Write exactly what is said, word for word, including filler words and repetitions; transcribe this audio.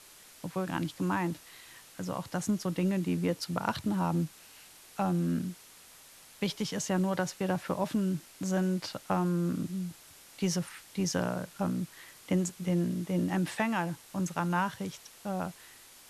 obwohl gar nicht gemeint. Also auch das sind so Dinge, die wir zu beachten haben. Ähm, wichtig ist ja nur, dass wir dafür offen sind, ähm, diese, diese, ähm, den, den, den Empfänger unserer Nachricht äh,